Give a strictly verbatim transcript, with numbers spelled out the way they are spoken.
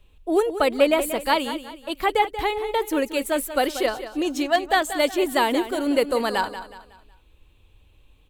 ऊन पडलेल्या सकाळी एखाद्या थंड झुळकेचा स्पर्श मी जिवंत असल्याची जाणीव करून देतो मला.